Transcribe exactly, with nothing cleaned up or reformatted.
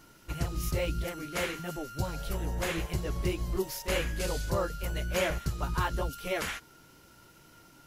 And we stay gang-related, number one killing rated in the big blue state. Ghetto bird in the air, but I don't care.